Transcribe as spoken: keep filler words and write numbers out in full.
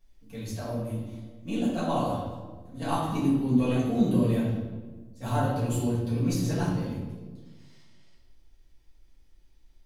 Mikelistä on, niin millä tavalla tämmöisen aktiivikuntoilijan, kuntoilijan se harjoittelusuunnittelu, mistä se lähtee liikkeelle?